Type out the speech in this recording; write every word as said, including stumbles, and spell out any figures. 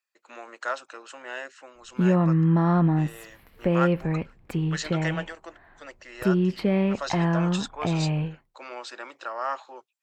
Y como en mi caso, que uso mi iPhone, uso mi Your iPad, mama's eh, mi MacBook, favorite pues siento que hay D J, mayor con- conectividad y me D J facilita muchas cosas, L A. como sería mi trabajo,